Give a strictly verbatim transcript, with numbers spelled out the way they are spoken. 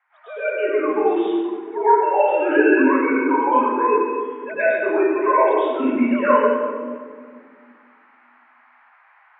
That's the way the problem's going to be dealt with.